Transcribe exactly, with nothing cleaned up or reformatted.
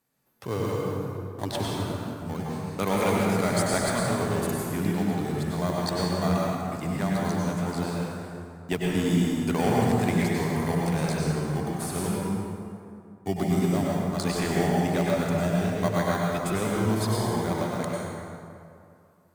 Uh, Antjes, mooi. Daarover hebben we graag straks nog jullie onderzoekers. Dan laten we zelf maar ingaan zoals ik net al zei. Je hebt die droom getriggerd door een rondreizen door een film. Hoe begin je dan? Dan zeg je gewoon, die gaat dat met mij mee. Papa gaat met trail doen of zo. Hoe gaat dat?